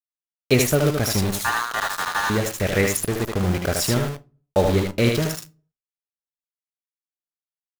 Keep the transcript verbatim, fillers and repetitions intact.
Estas locaciones son vías terrestres de comunicación o bien ellas